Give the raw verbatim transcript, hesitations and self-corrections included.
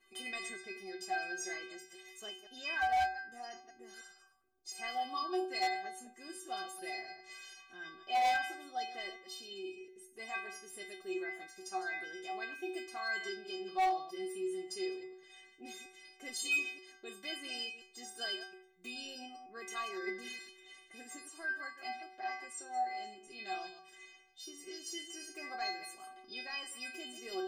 I can imagine her picking her toes, right? Just, it's like, yeah, that, that, just had a little moment there. Had some goosebumps there. Um, and I also really like that she, they have her specifically reference Katara and be like, yeah, why do you think Katara didn't get involved in season two? Because she was busy just, like, being retired. Because it's hard work and her back is sore and, you know, she's, she's just gonna go back to this one. You guys, you kids deal with it.